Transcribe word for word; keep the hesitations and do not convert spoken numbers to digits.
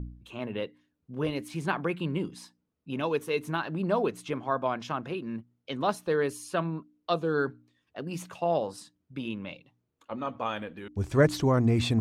candidate when it's he's not breaking news. You know, it's it's not. We know it's Jim Harbaugh and Sean Payton unless there is some other at least calls being made. I'm not buying it, dude. With threats to our nation